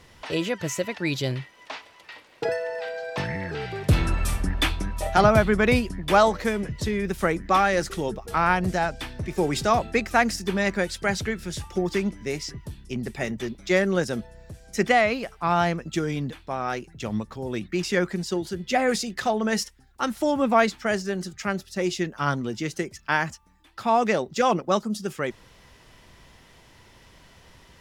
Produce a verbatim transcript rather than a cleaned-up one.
Asia Pacific region. Hello everybody, welcome to the Freight Buyers Club. And uh, before we start, big thanks to Demerco Express Group for supporting this independent journalism. Today, I'm joined by John McCauley, B C O consultant, J R C columnist, and former Vice President of Transportation and Logistics at Cargill. John, welcome to the Freight.